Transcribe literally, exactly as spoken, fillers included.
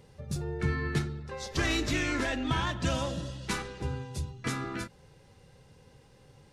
Stranger at my door.